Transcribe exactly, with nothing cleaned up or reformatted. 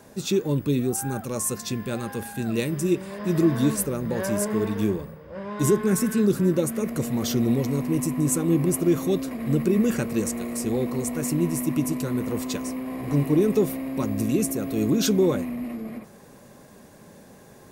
Он появился на трассах чемпионатов Финляндии и других стран Балтийского региона. Из относительных недостатков машины можно отметить не самый быстрый ход на прямых отрезках, всего около ста семидесяти пяти километров в час. У конкурентов под двести, а то и выше бывает.